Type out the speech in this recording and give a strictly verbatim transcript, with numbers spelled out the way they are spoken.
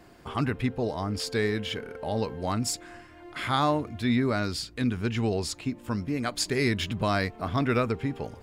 one hundred people on stage all at once. How do you as individuals keep from being upstaged by one hundred other people?